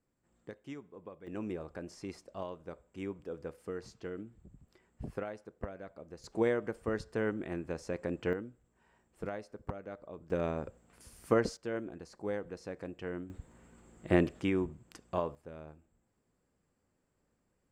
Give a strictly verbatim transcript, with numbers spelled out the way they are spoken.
The cube of a binomial consists of the cube of the first term, thrice the product of the square of the first term and the second term, thrice the product of the first term and the square of the second term, and cubed of the